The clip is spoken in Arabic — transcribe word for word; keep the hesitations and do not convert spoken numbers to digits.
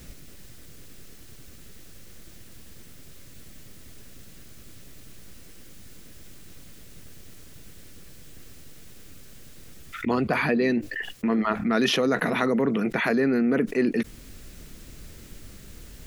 ما هو انت حاليا، ما- ما- معلش اقول لك على حاجه برضو، انت حاليا المرج ال-